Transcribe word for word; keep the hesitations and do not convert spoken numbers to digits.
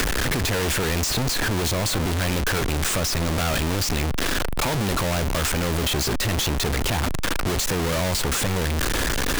Secretary, for instance, who was also behind the curtain fussing about and listening, called Nikolai Parfenovitch's attention to the cap, which they were also fingering.